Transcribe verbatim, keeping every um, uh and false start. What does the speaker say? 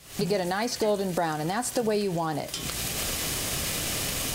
You get a nice golden brown, and that's the way you want it.